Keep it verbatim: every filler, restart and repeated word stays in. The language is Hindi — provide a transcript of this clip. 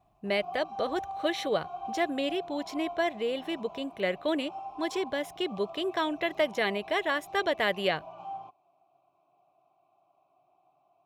मैं तब बहुत खुश हुआ जब मेरे पूछने पर रेलवे बुकिंग क्लर्कों ने मुझे बस के बुकिंग काउंटर तक जाने का रास्ता बता दिया।